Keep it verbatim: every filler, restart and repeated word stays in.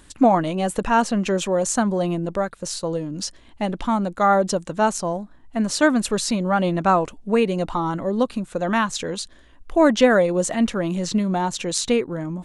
morning, as the passengers were assembling in the breakfast saloons, and upon the guards of the vessel, and the servants were seen running about, waiting upon or looking for their masters, poor Jerry was entering his new master's stateroom,